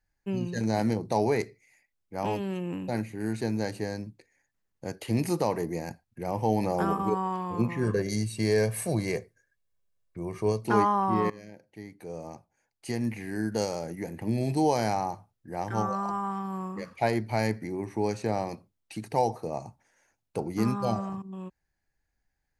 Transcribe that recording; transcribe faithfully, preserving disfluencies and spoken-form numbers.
嗯，现在还没有到位，然后嗯，暂时现在先呃停资到这边，然后呢，我就从事的哦，一些副业，比如说做一哦，些这个兼职的远程工作呀，然后啊也哦，拍一拍，比如说像 TikTok 啊、抖音啊。哦，